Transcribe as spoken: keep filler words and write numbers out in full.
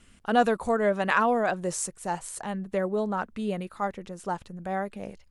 Another quarter of an hour of this success, and there will not be any cartridges left in the barricade.